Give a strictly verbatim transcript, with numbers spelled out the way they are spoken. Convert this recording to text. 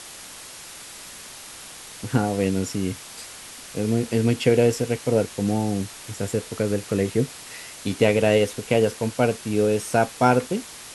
Ah, bueno, sí. Es muy, es muy chévere a veces recordar como esas épocas del colegio y te agradezco que hayas compartido esa parte